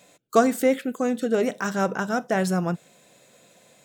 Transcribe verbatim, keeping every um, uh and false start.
گاهی فکر میکنی تو داری عقب عقب در زمان